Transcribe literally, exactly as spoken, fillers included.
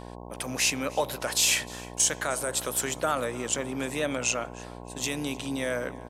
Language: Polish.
no to musimy oddać, przekazać to coś dalej. Jeżeli my wiemy, że codziennie ginie